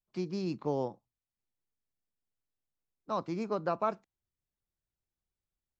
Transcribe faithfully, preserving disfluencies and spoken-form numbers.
ti dico, no, ti dico da parte